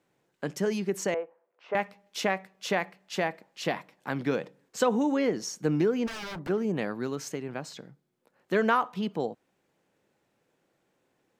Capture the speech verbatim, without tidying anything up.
until you could say, check, check, check, check, check. I'm good. So who is the millionaire or billionaire real estate investor? They're not people